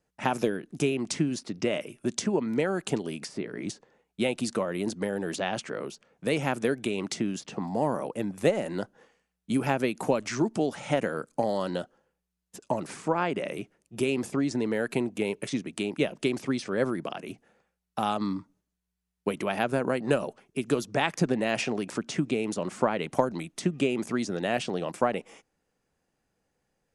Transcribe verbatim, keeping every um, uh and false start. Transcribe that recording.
have their game twos today. The two American League series, Yankees, Guardians, Mariners, Astros, they have their game twos tomorrow. And then you have a quadruple header on on Friday, game threes in the American game, excuse me, game, yeah, game threes for everybody. Um, wait, do I have that right? No. It goes back to the National League for two games on Friday. Pardon me, two game threes in the National League on Friday.